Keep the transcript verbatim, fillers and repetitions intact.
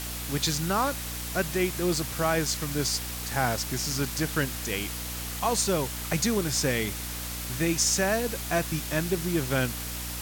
which is not a date that was a prize from this task. This is a different date. Also, I do want to say, they said at the end of the event